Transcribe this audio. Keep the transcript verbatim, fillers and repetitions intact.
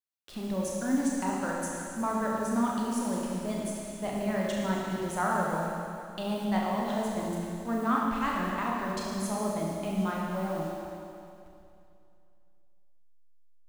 Kendall's earnest efforts, Margaret was not easily convinced that marriage might be desirable, and that all husbands were not patterned after Tim Sullivan and Mike Whalen.